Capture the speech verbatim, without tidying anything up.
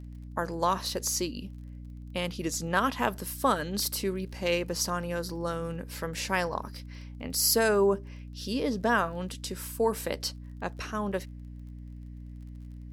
are lost at sea, and he does not have the funds to repay Bassanio's loan from Shylock, and so he is bound to forfeit a pound of...